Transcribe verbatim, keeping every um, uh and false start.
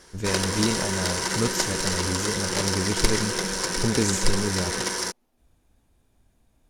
werden wie in einer Nutzwertanalyse nach einem gewichtigen Punktesystem bewertet.